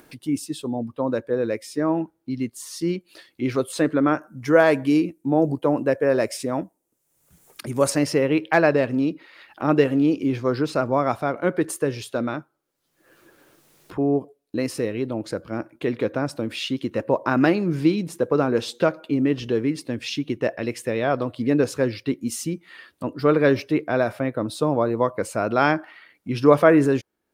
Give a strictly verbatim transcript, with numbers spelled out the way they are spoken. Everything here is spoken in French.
cliquer ici sur mon bouton d'appel à l'action. Il est ici et je vais tout simplement draguer mon bouton d'appel à l'action. Il va s'insérer à la dernière, en dernier et je vais juste avoir à faire un petit ajustement pour l'insérer. Donc, ça prend quelques temps. C'est un fichier qui n'était pas à même vide, ce n'était pas dans le stock image de vide, c'est un fichier qui était à l'extérieur. Donc, il vient de se rajouter ici. Donc, je vais le rajouter à la fin comme ça. On va aller voir que ça a l'air. Et je dois faire les ajustements